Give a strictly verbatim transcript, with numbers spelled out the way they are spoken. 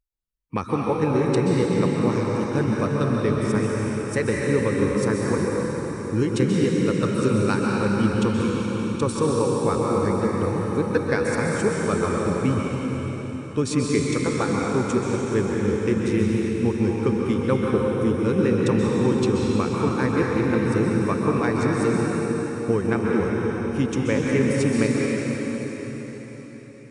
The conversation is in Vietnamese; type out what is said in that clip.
Mà không có cái lưới chánh niệm lọc qua thì thân và tâm đều say, sẽ đẩy đưa vào đường sai quấy. Lưới chánh niệm là tập dừng lại và nhìn cho kỹ, cho sâu hậu quả của hành động đó với tất cả sáng suốt và lòng từ bi. Tôi xin kể cho các bạn một câu chuyện thật về một người tên Chiến, một người cực kỳ đau khổ vì lớn lên trong một môi trường mà không ai biết đến nam giới và không ai giữ giới. Hồi năm tuổi, khi chú bé Thiên sinh mẹ,